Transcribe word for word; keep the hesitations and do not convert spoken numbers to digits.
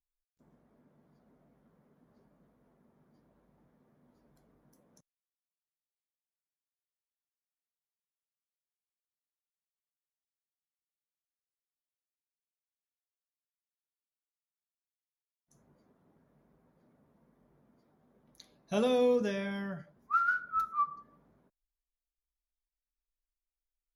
Hello there.